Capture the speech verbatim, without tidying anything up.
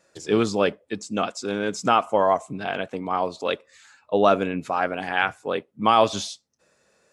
It was like, it's nuts. And it's not far off from that. And I think Miles like eleven and five and a half. Like Miles just